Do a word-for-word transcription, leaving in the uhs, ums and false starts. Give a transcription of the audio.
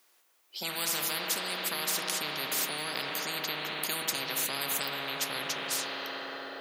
He was eventually prosecuted for and pleaded guilty to five felony charges.